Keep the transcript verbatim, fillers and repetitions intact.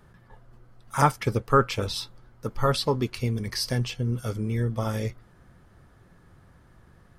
After the purchase, the parcel became an extension of nearby